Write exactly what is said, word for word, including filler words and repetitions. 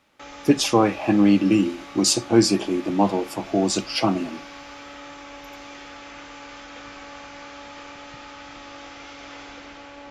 Fitzroy Henry Lee was supposedly the model for Hawser Trunnion.